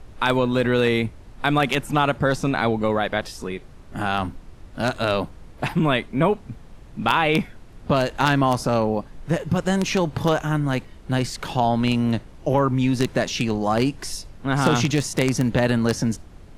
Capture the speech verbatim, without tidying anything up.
I will literally, I'm like, it's not a person. I will go right back to sleep. Um, uh-oh. I'm like, nope, bye. But I'm also, th- but then she'll put on like nice calming or music that she likes. Uh-huh. So she just stays in bed and listens